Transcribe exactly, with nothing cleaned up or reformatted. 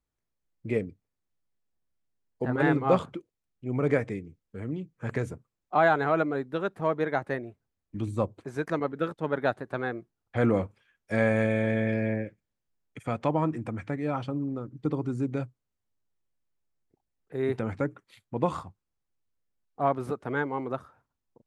جامد، امال تمام. اه الضغط يقوم راجع تاني، فاهمني؟ هكذا. اه يعني هو لما يتضغط هو بيرجع تاني. بالظبط. الزيت لما بيضغط هو بيرجع تاني. تمام. حلو أوي. آه فطبعا انت محتاج ايه عشان تضغط الزيت ده؟ انت ايه. محتاج مضخه. اه بالظبط. تمام. اه مضخ.